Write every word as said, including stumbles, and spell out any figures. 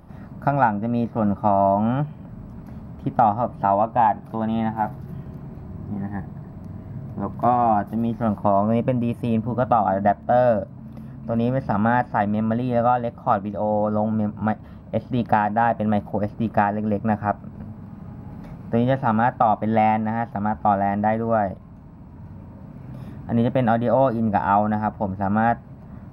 ข้างหลังจะมีส่วนของที่ต่อกับเสาอากาศตัวนี้นะครับนี่นะฮะแล้วก็จะมีส่วนของตัวนี้เป็น ดี ซี input ก็ต่ออะแดปเตอร์ตัวนี้ไม่สามารถใส่เมมโมรี่แล้วก็เรคคอร์ดวิดีโอลง เอส ดี card ได้เป็น micro เอส ดี card เล็กๆนะครับตัวนี้จะสามารถต่อเป็น แลน นะฮะสามารถต่อ แลน ได้ด้วยอันนี้จะเป็น audio in กับ out นะครับผมสามารถ